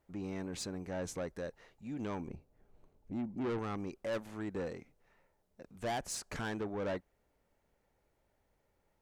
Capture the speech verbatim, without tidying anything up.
B. Anderson and guys like that. You know me. You, you're around me every day. That's kind of what I